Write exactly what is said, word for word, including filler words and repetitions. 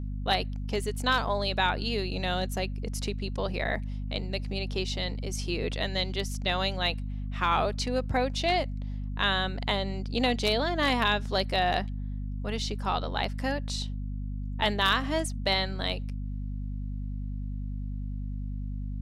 Like, because it's not only about you, you know, it's like it's two people here, and the communication is huge. And then just knowing like how to approach it. Um, and, you know, Jayla and I have like a, what is she called? A life coach. And that has been like